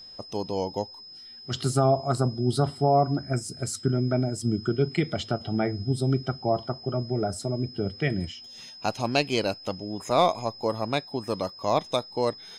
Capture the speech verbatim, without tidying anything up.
attól dolgok. Most ez a, az a búzafarm, ez, ez különben ez működőképes? Tehát ha meghúzom itt a kart, akkor abból lesz valami történés? Hát ha megérett a búza, akkor ha meghúzod a kart, akkor